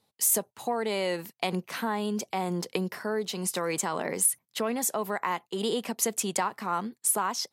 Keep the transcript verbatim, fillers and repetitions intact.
supportive and kind and encouraging storytellers. Join us over at eighty-eight cups of tea dot com slash